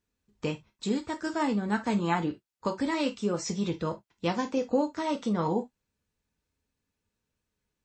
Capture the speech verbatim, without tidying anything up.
で、住宅街の中にある小倉駅を過ぎると、やがて高架駅の大